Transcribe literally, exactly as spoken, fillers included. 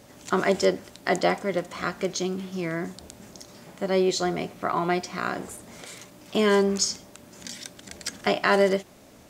Um, I did a decorative packaging here that I usually make for all my tags. And I added